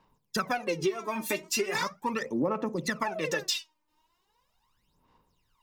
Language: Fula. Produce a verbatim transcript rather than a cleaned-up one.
capanɗe jeegom fecce hakkunde wonata ko capanɗe tati.